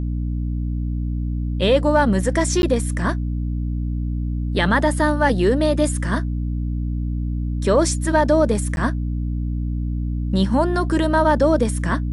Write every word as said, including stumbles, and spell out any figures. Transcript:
英語は難しいですか？山田さんは有名ですか？教室はどうですか？日本の車はどうですか？